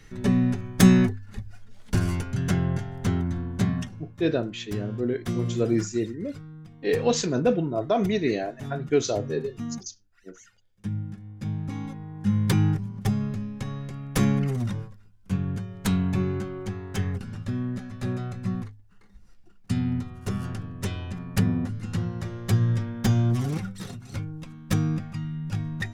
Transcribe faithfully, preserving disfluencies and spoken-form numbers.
Mutlu eden bir şey yani böyle oyuncuları izleyebilmek. E, Osimhen de bunlardan biri yani. Hani göz ardı edemeyiz.